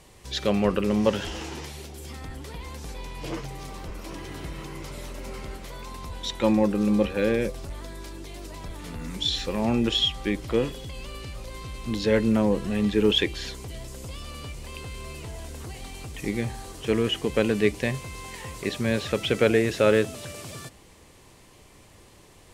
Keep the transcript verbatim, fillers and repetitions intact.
इसका model number इसका model number है surround speaker Z nine zero six. ठीक है, चलो इसको पहले देखते हैं। इसमें सबसे पहले ये सारे